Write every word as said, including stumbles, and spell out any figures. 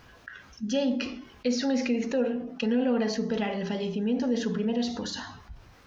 Jake es un escritor que no logra superar el fallecimiento de su primera esposa.